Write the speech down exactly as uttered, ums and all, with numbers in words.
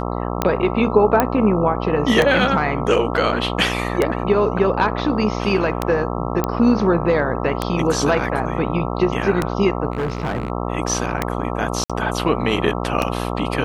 But if you go back and you watch it a second yeah. time, oh gosh, yeah, you'll you'll actually see like the the clues were there that he was exactly. like that, but you just yeah. didn't see it the first time. Exactly. That's that's what made it tough, because